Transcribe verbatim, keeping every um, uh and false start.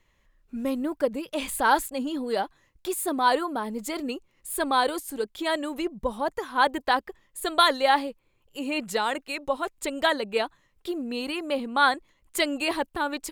ਮੈਨੂੰ ਕਦੇ ਅਹਿਸਾਸ ਨਹੀਂ ਹੋਇਆ ਕੀ ਸਮਾਰੋਹ ਮੈਨੇਜਰ ਨੇ ਸਮਾਰੋਹ ਸੁਰੱਖਿਆ ਨੂੰ ਵੀ ਬਹੁਤ ਹੱਦ ਤੱਕ ਸੰਭਾਲਿਆ ਹੈ। ਇਹ ਜਾਣ ਕੇ ਬਹੁਤ ਚੰਗਾ ਲੱਗਿਆ ਕੀ ਮੇਰੇ ਮਹਿਮਾਨ ਚੰਗੇ ਹੱਥਾਂ ਵਿੱਚ।